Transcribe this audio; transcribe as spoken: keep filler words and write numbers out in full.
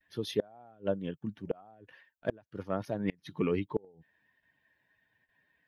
social, a nivel cultural, a las personas a nivel psicológico